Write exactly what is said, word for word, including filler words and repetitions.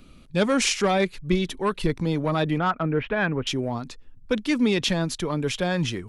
Never strike, beat, or kick me when I do not understand what you want, but give me a chance to understand you.